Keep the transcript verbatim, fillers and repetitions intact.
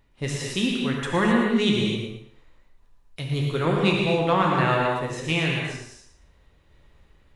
His feet were torn and bleeding, and he could only hold on now with his hands.